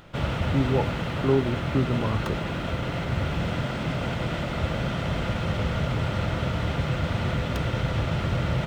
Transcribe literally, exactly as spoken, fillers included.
We walked slowly through the market.